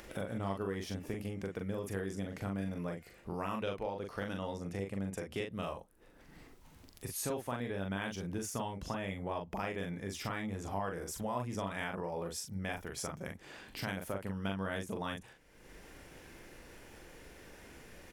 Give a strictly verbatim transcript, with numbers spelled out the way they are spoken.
uh, inauguration, thinking that the military is going to come in and like round up all the criminals and take them into Gitmo. It's so funny to imagine this song playing while Biden is trying his hardest, while he's on Adderall or meth or something, trying to fucking memorize the lines.